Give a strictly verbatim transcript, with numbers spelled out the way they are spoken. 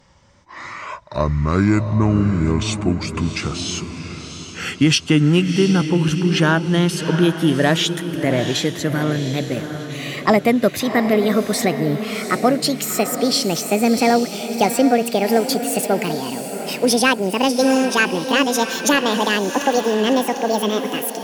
A najednou měl spoustu času. Ještě nikdy na pohřbu žádné z obětí vražd, které vyšetřoval, nebyl. Ale tento případ byl jeho poslední a poručík se spíš než se zemřelou chtěl symbolicky rozloučit se svou kariérou. Už žádný zavraždění, žádné krádeže, žádné hledání odpovědí na nezodpovězené otázky.